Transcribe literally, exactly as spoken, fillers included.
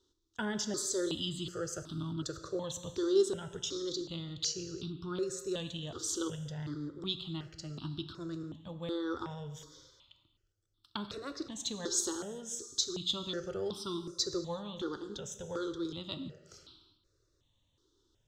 aren't necessarily easy for us at the moment, of course, but there is an opportunity there to embrace the idea of slowing down, reconnecting, and becoming aware of our connectedness to ourselves, to each other, but also to the world around us, the world we live in.